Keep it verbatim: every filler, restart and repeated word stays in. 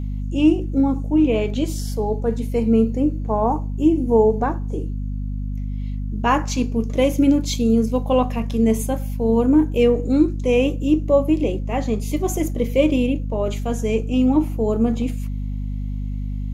e uma colher de sopa de fermento em pó e vou bater. Bati por três minutinhos, vou colocar aqui nessa forma, eu untei e polvilhei, tá, gente? Se vocês preferirem, pode fazer em uma forma de